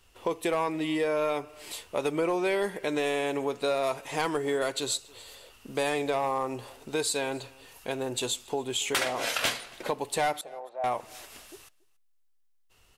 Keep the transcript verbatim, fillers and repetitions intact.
Hooked it on the uh, uh, the middle there, and then with the hammer here I just banged on this end and then just pulled it straight out. A couple taps and it was out.